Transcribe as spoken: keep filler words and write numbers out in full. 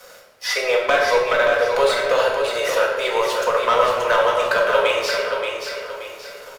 Sin embargo, para propósitos administrativos formaban una única provincia.